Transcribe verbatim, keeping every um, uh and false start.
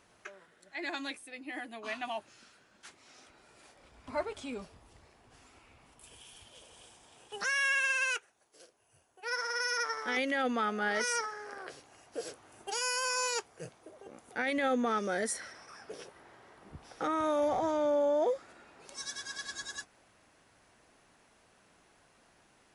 I know, I'm like sitting here in the wind, I'm all... Barbecue. I know, mamas. I know, mamas. Oh, oh.